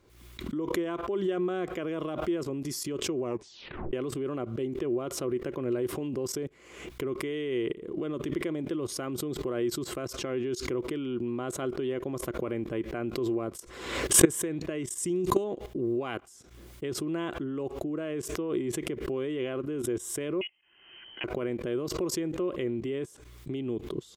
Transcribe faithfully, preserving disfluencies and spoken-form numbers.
Lo que Apple llama carga rápida son dieciocho watts. Ya lo subieron a veinte watts ahorita con el iPhone doce. Creo que, bueno, típicamente los Samsungs por ahí, sus fast chargers, creo que el más alto llega como hasta cuarenta y tantos watts. sesenta y cinco watts. Es una locura esto y dice que puede llegar desde cero a cuarenta y dos por ciento en diez minutos.